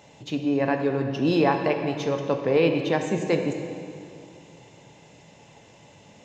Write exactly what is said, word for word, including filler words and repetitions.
di radiologia, tecnici ortopedici, assistenti